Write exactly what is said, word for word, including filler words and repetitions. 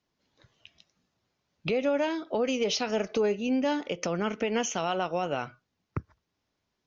Gerora hori desagertu egin da eta onarpena zabalagoa da.